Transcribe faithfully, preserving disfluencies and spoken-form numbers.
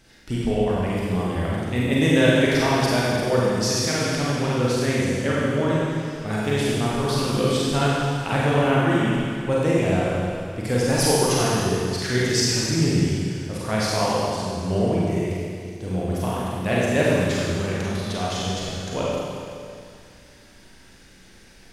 people are making on there. And, and then the, the comments back and forth. And this is kind of becoming one of those things that every morning when I finish with my personal devotion time, I go and I read what they have, because that's what we're trying to do, is create this community of Christ followers. The more we dig, the more we find. And that is definitely true when it comes to Joshua chapter twelve.